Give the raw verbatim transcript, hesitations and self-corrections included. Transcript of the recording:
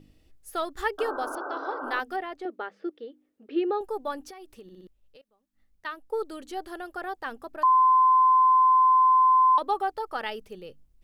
ସୌଭାଗ୍ୟବଶତଃ ନାଗରାଜ ବାସୁକୀ ଭୀମଙ୍କୁ ବଞ୍ଚାଇଥିଲେ ଏବଂ ତାଙ୍କୁ ଦୁର୍ଯ୍ୟୋଧନଙ୍କର ତାଙ୍କ ପ୍ରତି ଅବଗତ କରାଇଥିଲେ ।